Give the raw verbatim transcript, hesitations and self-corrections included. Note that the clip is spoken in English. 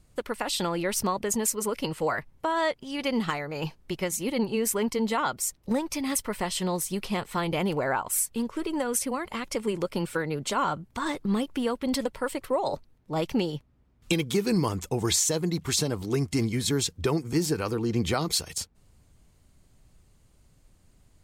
The professional your small business was looking for. But you didn't hire me because you didn't use LinkedIn Jobs. LinkedIn has professionals you can't find anywhere else, including those who aren't actively looking for a new job, but might be open to the perfect role, like me. In a given month, over seventy percent of LinkedIn users don't visit other leading job sites.